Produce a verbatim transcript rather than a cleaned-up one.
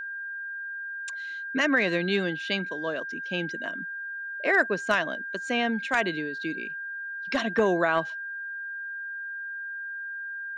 Memory of their new and shameful loyalty came to them. Eric was silent, but Sam tried to do his duty. You gotta go, Ralph.